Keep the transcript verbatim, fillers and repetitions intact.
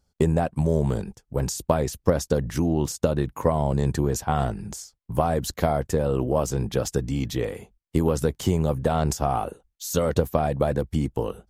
In that moment, when Spice pressed a jewel-studded crown into his hands, Vybz Kartel wasn't just a D J. He was the king of dancehall, certified by the people,